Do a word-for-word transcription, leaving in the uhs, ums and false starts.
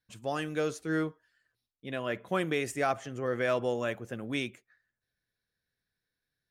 volume goes through. You know, like Coinbase, the options were available like within a week.